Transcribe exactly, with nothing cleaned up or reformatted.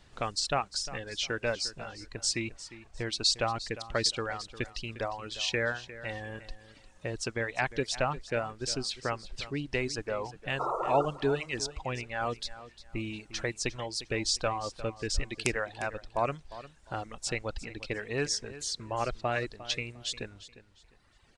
on stocks, and it sure does. Uh, you can see there's a stock, it's priced around fifteen dollars a share, and it's a very active stock. Uh, this is from three days ago, and all I'm doing is pointing out the trade signals based off of this indicator I have at the bottom. I'm not saying what the indicator is. It's modified and changed and